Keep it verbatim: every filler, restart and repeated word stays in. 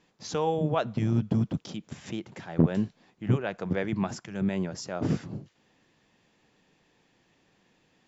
So what do you do to keep fit, Kai-Wen? You look like a very muscular man yourself.